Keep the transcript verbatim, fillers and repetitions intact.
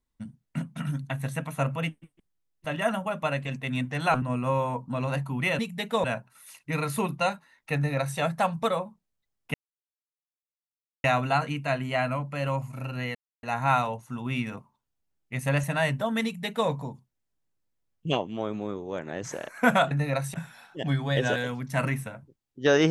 Hacerse pasar por italiano, güey, para que el teniente Lam no lo, no lo descubriera. Nick de Cobra. Y resulta que el desgraciado es tan pro que habla italiano, pero relajado, fluido. Esa es la escena de Dominic de Coco. No, muy, muy buena esa. El desgraciado. Muy buena, Esa, me dio mucha risa. yo dije.